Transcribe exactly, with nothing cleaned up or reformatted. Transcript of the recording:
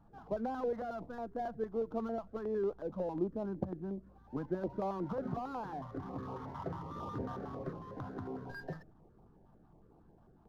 But now we got a fantastic group coming up for you called Lieutenant Pigeon with their song Goodbye.